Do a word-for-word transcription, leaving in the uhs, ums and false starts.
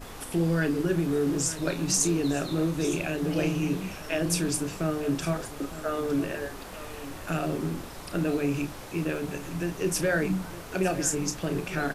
floor in the living room is what you see in that movie, and the way he answers the phone, talks on the phone, and um, and the way he, you know, the, the, it's very, I mean, obviously he's playing a character.